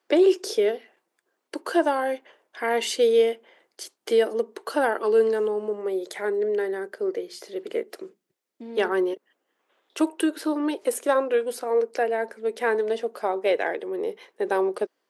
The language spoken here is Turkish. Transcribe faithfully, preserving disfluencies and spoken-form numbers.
Belki bu kadar her şeyi ciddiye alıp bu kadar alıngan olmamayı kendimle alakalı değiştirebilirdim. Hımm. Yani çok duygusal olmayı eskiden duygusallıkla alakalı kendimle çok kavga ederdim. Hani, neden bu ka